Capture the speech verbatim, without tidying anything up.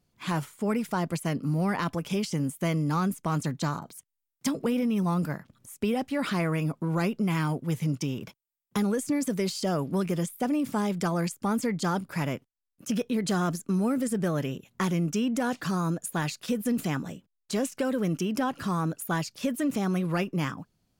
have forty-five percent more applications than non-sponsored jobs. Don't wait any longer. Speed up your hiring right now with Indeed. And listeners of this show will get a seventy-five dollars sponsored job credit to get your jobs more visibility at Indeed.com slash kids and family. Just go to Indeed.com slash kids and family right now